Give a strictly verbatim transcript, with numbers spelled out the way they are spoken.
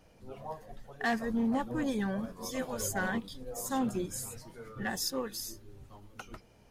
Avenue Napoléon, zéro cinq, cent dix La Saulce